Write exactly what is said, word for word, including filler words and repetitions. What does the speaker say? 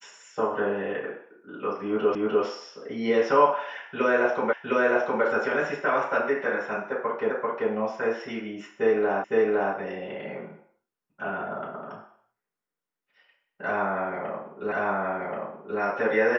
sobre los libros, libros. Y eso, lo de las conver- lo de las conversaciones sí está bastante interesante porque, porque no sé si viste la de la de ah, ah, la, ah, la teoría